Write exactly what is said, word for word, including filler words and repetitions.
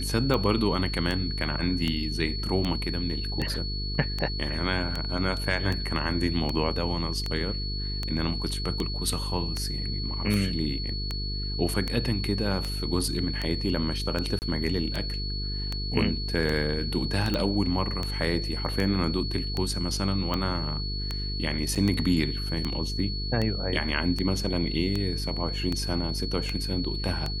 تصدق برضو انا كمان كان عندي زي تروما كده من الكوسه. يعني انا انا فعلا كان عندي الموضوع ده وانا صغير، ان انا ما كنتش باكل كوسه خالص، يعني ما اعرفش امم ليه يعني. وفجأة كده في جزء من حياتي لما اشتغلت في مجال الاكل، امم كنت آه، دقتها لأول مرة في حياتي. حرفيا انا دقت الكوسة مثلا وانا يعني سن كبير، فاهم قصدي؟ ايوه ايوه. يعني عندي مثلا ايه سبعة وعشرين سنة ستة وعشرين سنة دقتها.